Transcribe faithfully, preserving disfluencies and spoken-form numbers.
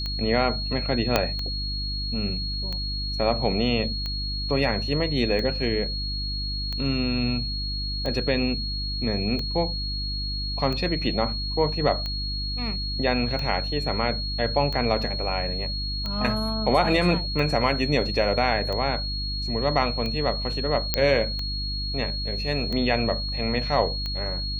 อันนี้ก็ไม่ค่อยดีเท่าไหร่อืมสำหรับผมนี่ตัวอย่างที่ไม่ดีเลยก็คืออืมอาจจะเป็นเหมือนพวกความเชื่อผิดๆเนาะพวกที่แบบอืมยันคาถาที่สามารถไอ้ป้องกันเราจากอันตรายอะไรเงี้ยอ๋ออ่ะผมว่าอันเนี้ยมันใช่ใช่มันสามารถยึดเหนี่ยวจิตใจเราได้แต่ว่าสมมุติว่าบางคนที่แบบเขาคิดว่าแบบเออเนี่ยอย่างเช่นมียันแบบแทงไม่เข้าอ่า